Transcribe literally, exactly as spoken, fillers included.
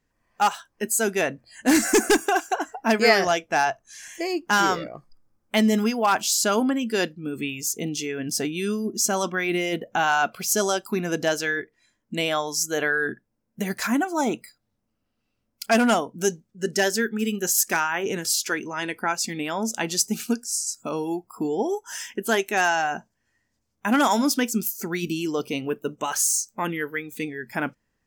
Ah, oh, it's so good. I really yeah. like that. Thank um, you. And then we watched so many good movies in June. So you celebrated uh, Priscilla, Queen of the Desert, Nails that are, they're kind of like, I don't know, the, the desert meeting the sky in a straight line across your nails. I just think looks so cool. It's like, uh, I don't know, almost makes them three D looking with the bus on your ring finger kind of